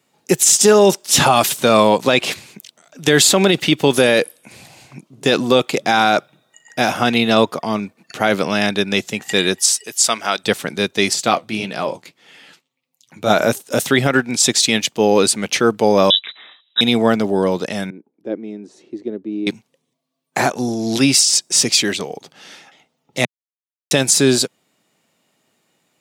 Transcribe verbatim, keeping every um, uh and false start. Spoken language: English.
It's still tough, though. Like, there's so many people that that look at at hunting elk on private land and they think that it's it's somehow different, that they stop being elk. But a, a three hundred sixty inch bull is a mature bull elk anywhere in the world, and that means he's going to be at least six years old. And senses